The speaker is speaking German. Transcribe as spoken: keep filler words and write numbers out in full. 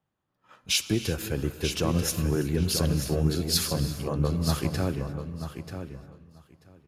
Später verlegte Jonathan Williams seinen Wohnsitz von London nach Italien.